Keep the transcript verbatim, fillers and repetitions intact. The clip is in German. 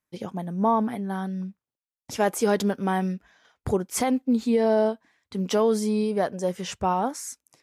ich auch meine Mom einladen. Ich war jetzt hier heute mit meinem Produzenten hier, dem Josie. Wir hatten sehr viel Spaß.